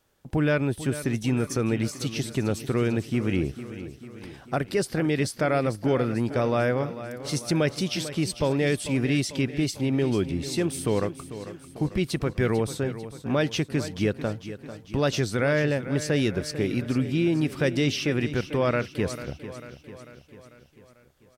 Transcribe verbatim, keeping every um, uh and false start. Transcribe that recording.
популярностью среди националистически настроенных евреев. Оркестрами ресторанов города Николаева систематически исполняются еврейские песни и мелодии «семь сорок», «Купите папиросы», «Мальчик из гетто», «Плач Израиля», «Мясоедовская» и другие, не входящие в репертуар оркестра.